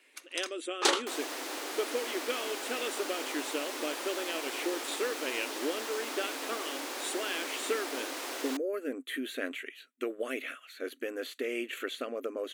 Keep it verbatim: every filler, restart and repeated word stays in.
Amazon Music. Before you go, tell us about yourself by filling out a short survey at Wondery.com slash survey. For more than two centuries, the White House has been the stage for some of the most